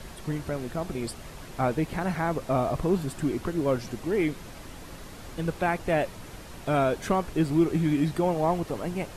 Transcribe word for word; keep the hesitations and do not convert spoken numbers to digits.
green-friendly companies, uh, they kind of have uh, opposed this to a pretty large degree. And the fact that uh, Trump is he's going along with them, and yet